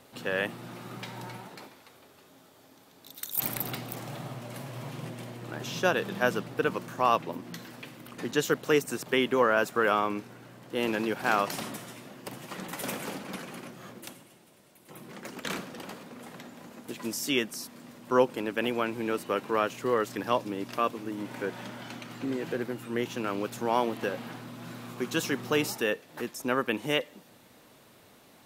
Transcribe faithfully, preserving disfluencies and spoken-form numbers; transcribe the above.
Okay. When I shut it, it has a bit of a problem. We just replaced this bay door as we're um, in a new house. As you can see, it's broken. If anyone who knows about garage drawers can help me, probably you could give me a bit of information on what's wrong with it. We just replaced it. It's never been hit.